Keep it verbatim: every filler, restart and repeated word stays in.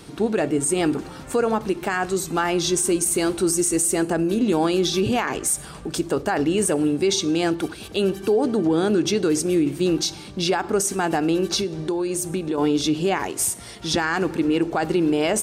De outubro a dezembro, foram aplicados mais de seiscentos e sessenta milhões de reais, o que totaliza um investimento em todo o ano de dois mil e vinte de aproximadamente dois bilhões de reais. Já no primeiro quadrimestre,